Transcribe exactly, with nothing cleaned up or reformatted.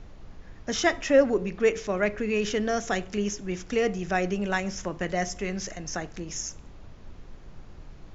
A shared trail would be great for recreational cyclists with clear dividing lines for pedestrians and cyclists.